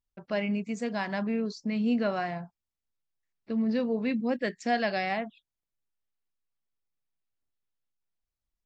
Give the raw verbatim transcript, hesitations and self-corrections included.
परिणीति से गाना भी उसने ही गवाया। तो मुझे वो भी बहुत अच्छा लगा यार।